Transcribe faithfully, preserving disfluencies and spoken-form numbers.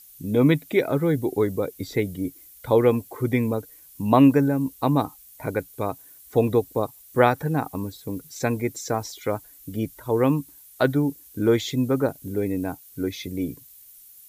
ꯅꯨꯃꯤꯠꯀꯤ ꯑꯔꯣꯏꯕ ꯑꯣꯏꯕ ꯏꯁꯩꯒꯤ ꯊꯧꯔꯝ ꯈꯨꯗꯤꯡꯃꯛ ꯃꯪꯒꯂꯝ ꯑꯃ ꯊꯥꯒꯠꯄ ꯐꯣꯡꯗꯣꯛꯄ, ꯄ꯭ꯔꯥꯔꯊꯅꯥ ꯑꯃꯁꯨꯡ ꯁꯪꯒꯤꯠ ꯁꯥꯁꯇ꯭ꯔꯒꯤ ꯊꯧꯔꯝ ꯑꯗꯨ ꯂꯣꯏꯁꯤꯟꯕꯒ ꯂꯣꯏꯅꯅ ꯂꯣꯏꯁꯤꯜꯂꯤ꯫